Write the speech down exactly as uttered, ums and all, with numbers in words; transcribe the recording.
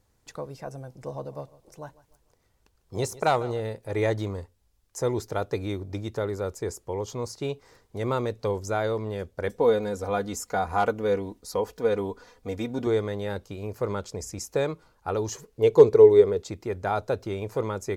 vychádzame dlhodobo zle. Nesprávne riadime celú stratégiu digitalizácie spoločnosti. Nemáme to vzájomne prepojené z hľadiska hardvéru, softvéru. My vybudujeme nejaký informačný systém, ale už nekontrolujeme, či tie dáta, tie informácie,